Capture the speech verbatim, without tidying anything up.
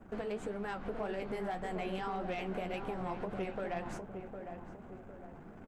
पहले शुरू में आपके फॉलो इतने ज़्यादा नहीं है और ब्रांड कह रहे हैं कि हम आपको फ्री प्रोडक्ट्स फ्री प्रोडक्ट्स